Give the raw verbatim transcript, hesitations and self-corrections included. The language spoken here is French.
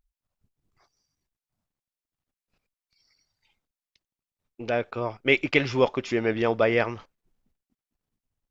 D'accord. Mais quel joueur que tu aimais bien au Bayern?